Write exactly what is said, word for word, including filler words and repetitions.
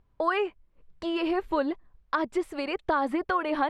ਓਏ! ਕੀ ਇਹ ਫੁੱਲ ਅੱਜ ਸਵੇਰੇ ਤਾਜ਼ੇ ਤੋੜੇ ਹਨ?